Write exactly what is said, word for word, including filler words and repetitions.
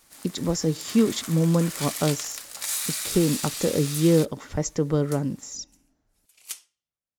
it was a huge moment for us. It came after a year of festival runs.